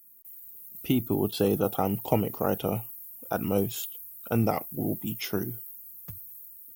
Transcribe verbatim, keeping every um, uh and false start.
People would say that I'm comic writer, at most, and that will be true.